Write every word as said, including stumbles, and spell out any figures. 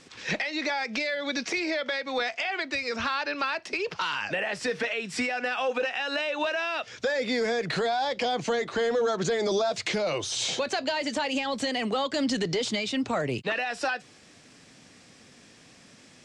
And you got Gary with the tea here, baby, where everything is hot in my teapot. Now that's it for A T L. Now over to L A. What up? Thank you, Head Crack. I'm Frank Kramer, representing the left coast. What's up, guys? It's Heidi Hamilton, and welcome to the Dish Nation party. Now that's our...